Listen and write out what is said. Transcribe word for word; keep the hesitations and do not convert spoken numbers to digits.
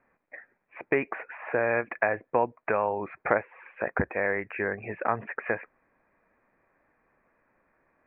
Speakes served as Bob Dole's press secretary during his unsuccessful